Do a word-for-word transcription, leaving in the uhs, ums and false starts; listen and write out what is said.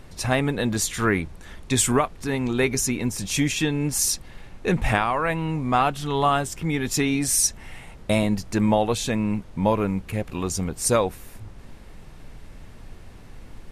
entertainment industry, disrupting legacy institutions, empowering marginalised communities, and demolishing modern capitalism itself.